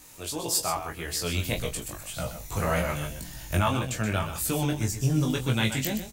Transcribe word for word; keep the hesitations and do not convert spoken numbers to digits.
There's a little stopper here, so you can't go too far. So put it right on in. And I'm going to turn it on. The filament is in the liquid nitrogen.